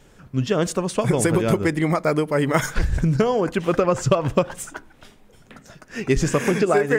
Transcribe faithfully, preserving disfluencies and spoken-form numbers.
No dia antes tava suavão. Você tá botou ligado? O Pedrinho Matador pra rimar? Não, tipo, eu tava suavão. Esse só punchline. Você